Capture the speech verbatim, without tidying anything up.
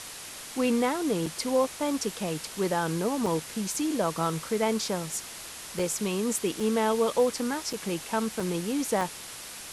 We now need to authenticate with our normal P C logon credentials. This means the email will automatically come from the user